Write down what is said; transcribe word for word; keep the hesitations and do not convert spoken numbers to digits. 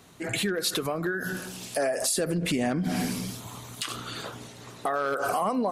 here at Stavanger at seven p.m. Our online